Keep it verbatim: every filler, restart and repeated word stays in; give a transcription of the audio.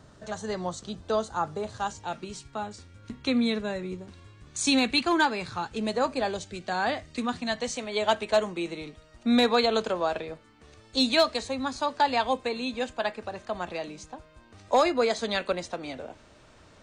clase de mosquitos, abejas, avispas. Qué mierda de vida. Si me pica una abeja y me tengo que ir al hospital, tú imagínate si me llega a picar un vidril. Me voy al otro barrio. Y yo, que soy masoca, le hago pelillos para que parezca más realista. Hoy voy a soñar con esta mierda.